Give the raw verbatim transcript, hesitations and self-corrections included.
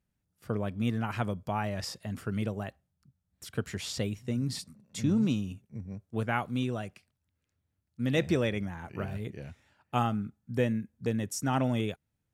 for like me to not have a bias and for me to let Scripture say things to mm-hmm. me mm-hmm. without me like manipulating yeah. that, right? Yeah. yeah. Um, then then it's not only